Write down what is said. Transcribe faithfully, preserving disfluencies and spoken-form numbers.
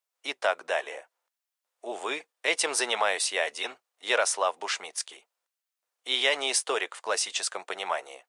и так далее. Увы, этим занимаюсь я один, Ярослав Бушмицкий. И я не историк в классическом понимании.